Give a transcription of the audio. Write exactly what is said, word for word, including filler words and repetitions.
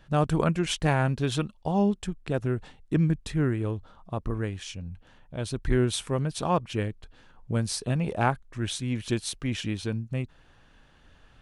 Now, to understand is an altogether immaterial operation, as appears from its object, whence any act receives its species and nature.